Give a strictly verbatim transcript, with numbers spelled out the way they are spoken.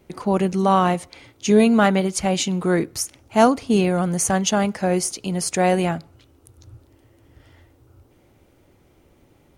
recorded live during my meditation groups held here on the Sunshine Coast in Australia.